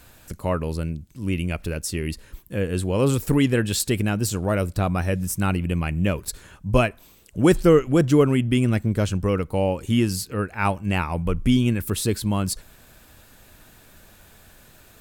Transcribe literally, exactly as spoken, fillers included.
the Cardinals and leading up to that series uh, as well. Those are three that are just sticking out. This is right off the top of my head. It's not even in my notes. But with the with Jordan Reed being in that concussion protocol, he is or out now, but being in it for six months,